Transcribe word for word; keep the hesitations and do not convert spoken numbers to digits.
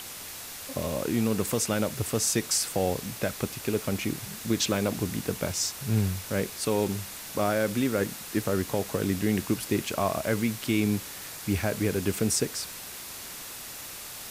uh, you know, the first lineup, the first six for that particular country, which lineup would be the best, mm. right? So, but I believe, right, if I recall correctly, during the group stage, uh, every game we had, we had a different six.